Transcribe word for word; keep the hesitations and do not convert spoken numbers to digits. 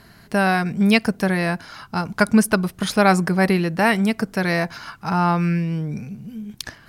Это некоторые, как мы с тобой в прошлый раз говорили, да, некоторые... Эм,